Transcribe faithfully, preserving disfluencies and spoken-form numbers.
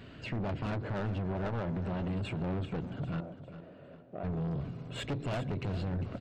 three by five cards or whatever, I'd be glad to answer those, but uh, I will skip that because they're